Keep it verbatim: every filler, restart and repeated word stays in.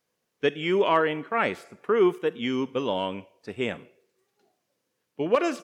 that you are in Christ, the proof that you belong to him. But what does